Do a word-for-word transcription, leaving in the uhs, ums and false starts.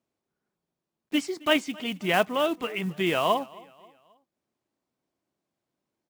This is basically Diablo, but in V R.